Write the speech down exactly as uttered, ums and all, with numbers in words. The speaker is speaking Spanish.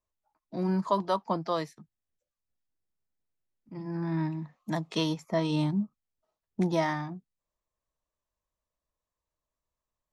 Un hot dog con todo eso. Mm, ok, está bien. Ya.